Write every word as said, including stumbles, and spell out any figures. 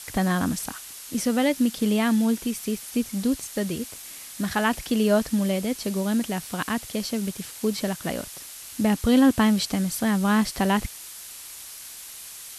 קטנה על המסך. היא סובלת מכליה מולטי-סיסטית דו-צדדית, מחלת כליות מולדת שגורמת להפרעת קשב בתפקוד של הכליות. באפריל אלפיים ושתים עשרה עברה השתלת